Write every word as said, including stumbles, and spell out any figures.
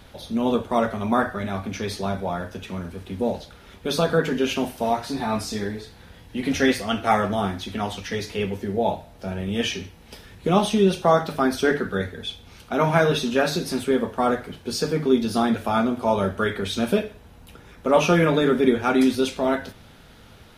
No other product on the market right now can trace live wire up to two hundred fifty volts. Just like our traditional Fox and Hound series, you can trace unpowered lines. You can also trace cable through wall without any issue. You can also use this product to find circuit breakers. I don't highly suggest it since we have a product specifically designed to find them called our Breaker Sniffit, but I'll show you in a later video how to use this product.